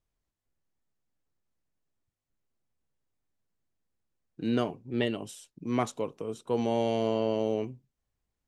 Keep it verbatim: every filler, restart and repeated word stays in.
No, menos, más corto. Es como